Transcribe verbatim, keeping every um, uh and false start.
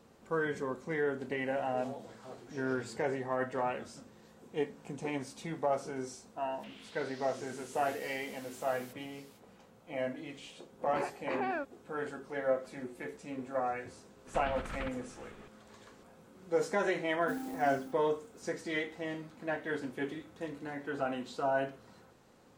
purge or clear the data on your SCSI hard drives. It contains two buses, um, SCSI buses, a side A and a side B, and each bus can purge or clear up to fifteen drives simultaneously. The SCSI Hammer has both sixty-eight pin connectors and fifty pin connectors on each side.